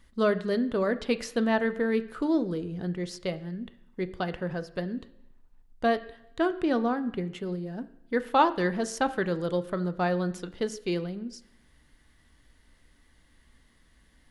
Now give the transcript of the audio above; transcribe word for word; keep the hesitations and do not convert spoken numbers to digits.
Lord Lindore takes the matter very coolly, understand, replied her husband. But don't be alarmed, dear Julia. Your father has suffered a little from the violence of his feelings.